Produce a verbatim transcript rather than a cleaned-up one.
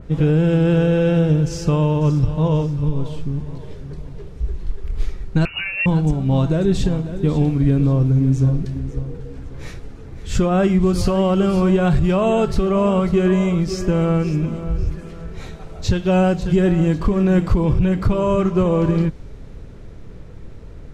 سالها شد نه و مادرشم یه عمری ناله میزن. شعیب و صالح و یحیی تو را گریستن، چقدر گریه کنه کهنه کار داری.